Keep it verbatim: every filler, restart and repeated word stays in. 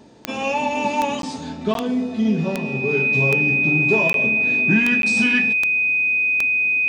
kaikki haaveet haihtuvat yksi.